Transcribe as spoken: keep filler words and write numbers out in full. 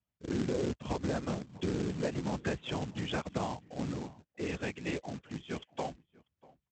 Le problème de l'alimentation du jardin en eau est réglé en plusieurs temps.